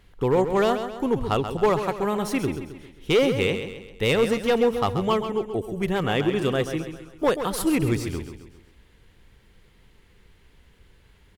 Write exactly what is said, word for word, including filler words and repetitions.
তোৰৰ পৰা কোনো ভাল খবৰ আশা কৰা নাছিলোঁ, সেয়েহে তেওঁ যেতিয়া মোৰ শাহুমাৰ কোনো অসুবিধা নাই বুলি জনাইছিল মই আচৰিত হৈছিলোঁ।